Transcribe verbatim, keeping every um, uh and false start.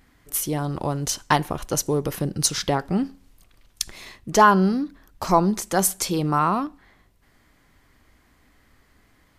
und einfach das Wohlbefinden zu stärken. Dann kommt das Thema